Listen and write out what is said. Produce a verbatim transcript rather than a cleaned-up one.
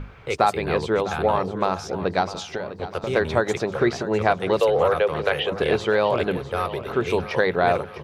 stopping Israel's war on Hamas in the Gaza Strip. But their targets increasingly have little or no connection to Israel and a crucial trade route